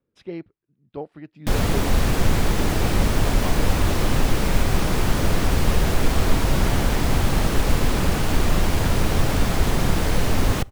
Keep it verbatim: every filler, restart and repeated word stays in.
Escape. Don't forget to use that.